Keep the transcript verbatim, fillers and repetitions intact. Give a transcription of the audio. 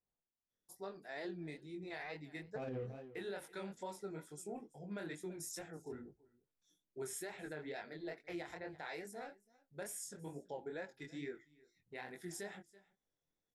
اصلا علم ديني عادي جدا، ايوه الا في كام فصل من الفصول هم اللي فيهم السحر كله. والسحر ده بيعمل لك اي حاجه انت عايزها بس بمقابلات كتير. يعني في سحر